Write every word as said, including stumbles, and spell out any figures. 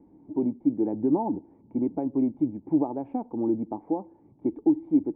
politique de la demande, qui n'est pas une politique du pouvoir d'achat, comme on le dit parfois, qui est aussi et peut-être